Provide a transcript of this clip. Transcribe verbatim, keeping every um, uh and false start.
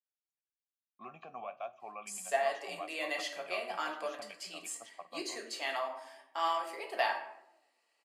Said Indianish Cooking on Bon Appetit's YouTube channel, um, if you're into that.